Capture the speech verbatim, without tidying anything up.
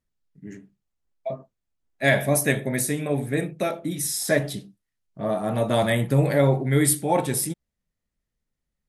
É, faz tempo. Comecei em noventa e sete a, a nadar, né? Então, é o, o meu esporte, assim,